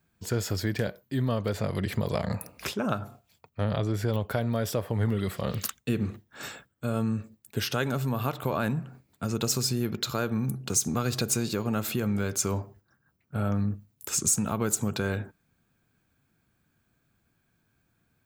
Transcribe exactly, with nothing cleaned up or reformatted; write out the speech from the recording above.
Das, das wird ja immer besser, würde ich mal sagen. Klar. Also ist ja noch kein Meister vom Himmel gefallen. Eben. Ähm, wir steigen einfach mal hardcore ein. Also das, was wir hier betreiben, das mache ich tatsächlich auch in der Firmenwelt so. Ähm, das ist ein Arbeitsmodell.